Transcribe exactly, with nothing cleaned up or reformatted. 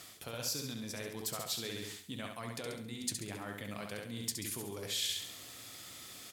person and is able to actually, you know, I don't need to be arrogant, I don't need to be foolish.